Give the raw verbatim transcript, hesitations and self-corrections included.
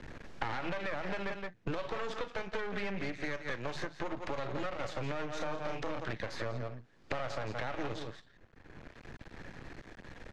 Ándale, ándale. No conozco tanto Airbnb, fíjate, no sé, por, por alguna razón no he usado tanto la aplicación para San Carlos.